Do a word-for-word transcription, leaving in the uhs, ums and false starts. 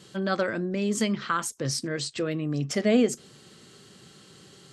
Another amazing hospice nurse joining me today is